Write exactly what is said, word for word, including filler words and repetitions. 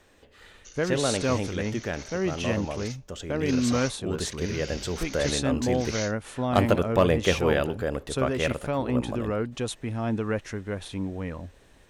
Sellainen henkilö tykännyt normaalisti tosi yhdessä uutiskirjeiden suhteen, niin on silti antanut paljon kehuja ja lukenut joka kerta kuulemma.